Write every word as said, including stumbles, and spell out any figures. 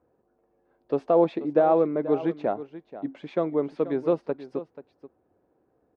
To stało się ideałem mego życia i przysiągłem sobie zostać co